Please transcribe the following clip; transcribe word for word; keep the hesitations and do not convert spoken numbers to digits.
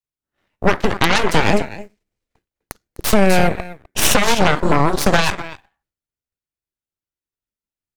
What can I do to sign up more so that